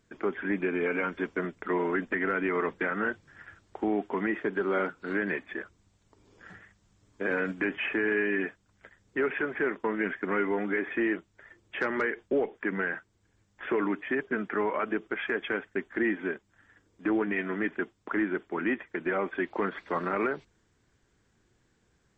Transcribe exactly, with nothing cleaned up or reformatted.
toți liderii Alianței pentru Integrare Europeană cu Comisia de la Veneția. Deci, eu sincer convins că noi vom găsi cea mai optimă soluție pentru a depăși această criză, de unii numită criză politică, de alții constituțională,